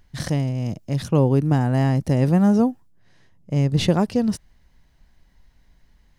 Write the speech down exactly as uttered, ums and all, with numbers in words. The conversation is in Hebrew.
איך, איך להוריד מעליה את האבן הזו, ושרק ינסו.